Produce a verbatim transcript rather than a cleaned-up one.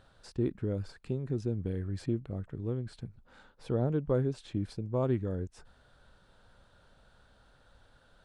state dress, King Kazembe received Doctor Livingstone, surrounded by his chiefs and bodyguards.